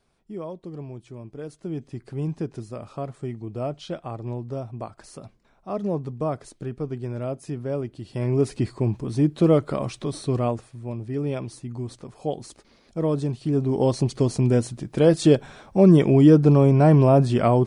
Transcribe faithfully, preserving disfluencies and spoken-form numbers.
I u Autogramu ću vam predstaviti kvintet za harfe i gudače Arnolda Backsa. Arnold Bax pripada generaciji velikih engleskih kompozitora kao što su Ralph Vaughan Williams i Gustav Holst. Rođen hiljadu osamsto osamdeset treće. on je ujedno i najmlađi autor